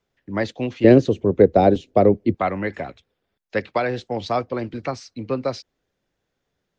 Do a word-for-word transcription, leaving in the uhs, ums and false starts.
mais confiança aos proprietários para o, e para o mercado. Tecpar é responsável pela implantação